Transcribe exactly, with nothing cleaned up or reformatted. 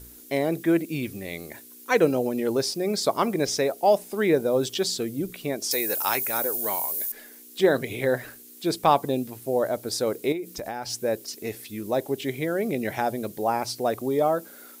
and good evening. I don't know when you're listening, so I'm going to say all three of those just so you can't say that I got it wrong. Jeremy here, just popping in before episode eight to ask that if you like what you're hearing and you're having a blast like we are,